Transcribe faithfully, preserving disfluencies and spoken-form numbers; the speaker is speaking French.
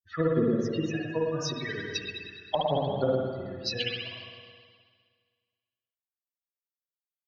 faute de masquer sa propre insécurité en tentant d'adopter le visage de